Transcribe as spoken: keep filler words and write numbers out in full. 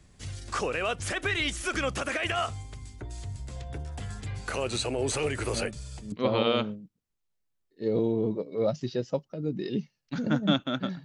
これはツェペリ一族の戦いだ。カーズ様お下がりください。Uhum. Eu, eu assisti só por causa dele.